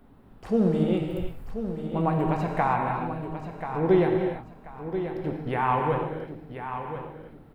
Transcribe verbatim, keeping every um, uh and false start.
พรุ่งนี้พรุ่งนี้มันวันหยุดราชการนะมันหยุดราชการรู้หรือยังรู้หรือยังหยุดยาวด้วยหยุดยาวด้วย